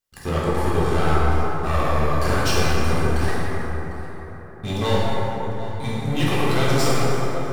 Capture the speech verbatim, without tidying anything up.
ktorá podvodová kráča. No, niekoľkokrát sa